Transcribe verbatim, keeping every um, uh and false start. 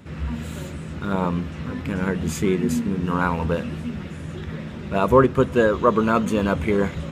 Um, kind of hard to see, just moving around a little bit. But I've already put the rubber nubs in up here.